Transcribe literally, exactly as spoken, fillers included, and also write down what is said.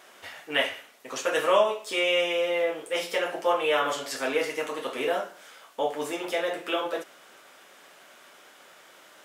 Ναι, είκοσι πέντε ευρώ και έχει και ένα κουπόνι η Amazon της Γαλλίας, γιατί από εκεί το πήρα, όπου δίνει και ένα επιπλέον